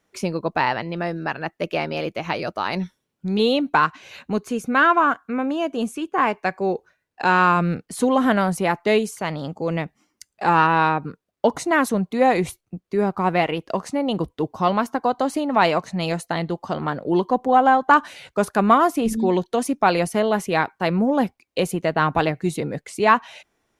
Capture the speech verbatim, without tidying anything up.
yksin koko päivän, niin mä ymmärrän, että tekee mieli tehdä jotain. Niinpä, mutta siis mä, vaan, mä mietin sitä, että kun ähm, sullahan on siellä töissä niin kun, ähm, onko nämä sun työyst- työkaverit, onko ne niinku Tukholmasta kotoisin vai onko ne jostain Tukholman ulkopuolelta? Koska mä oon siis kuullut tosi paljon sellaisia, tai mulle esitetään paljon kysymyksiä,